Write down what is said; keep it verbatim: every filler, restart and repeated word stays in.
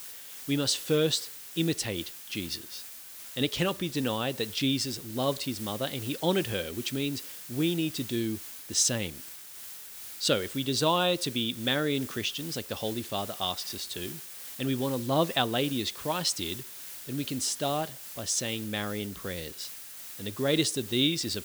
We must first imitate Jesus. And it cannot be denied that Jesus loved his mother and he honored her, which means we need to do the same. So if we desire to be Marian Christians like the Holy Father asks us to, and we want to love Our Lady as Christ did, then we can start by saying Marian prayers. And the greatest of these is, of